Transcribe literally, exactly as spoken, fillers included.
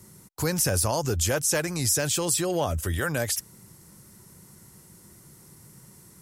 Quince has all the jet-setting essentials you'll want for your next